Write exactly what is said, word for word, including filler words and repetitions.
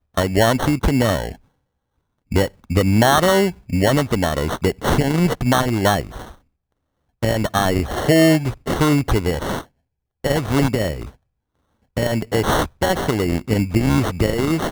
I want you to know that the motto, one of the mottos that changed my life, and I hold true to this every day, and especially in these days